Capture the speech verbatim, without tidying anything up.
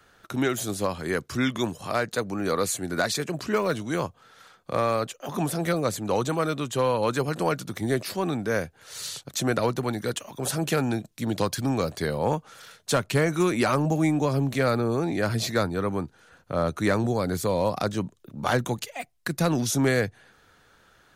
금요일 순서, 예, 불금 활짝 문을 열었습니다. 날씨가 좀 풀려가지고요. 아, 조금 상쾌한 것 같습니다. 어제만 해도 저 어제 활동할 때도 굉장히 추웠는데 아침에 나올 때 보니까 조금 상쾌한 느낌이 더 드는 것 같아요. 자, 개그 양봉인과 함께하는 예, 한 시간 여러분 아, 그 양봉 안에서 아주 맑고 깨끗한 웃음의